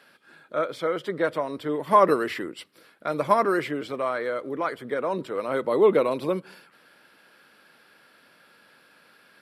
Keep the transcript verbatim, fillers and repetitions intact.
uh, so as to get on to harder issues. And the harder issues that I uh, would like to get onto, and I hope I will get onto them,